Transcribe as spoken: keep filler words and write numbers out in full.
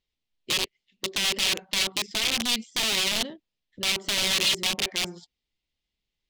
Eles, tipo, estão aqui só no dia de semana, final de semana eles vão para casa dos